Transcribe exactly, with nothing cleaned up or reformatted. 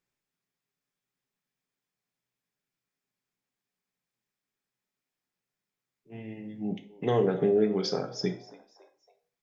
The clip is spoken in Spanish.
Mm, no, las tengo que usar, sí.